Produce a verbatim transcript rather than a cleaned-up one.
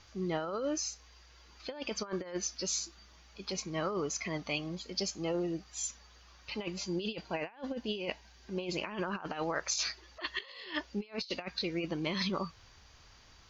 knows. I feel like it's one of those just, it just knows kind of things. It just knows it's connected to the media player. That would be amazing. I don't know how that works. Maybe I should actually read the manual.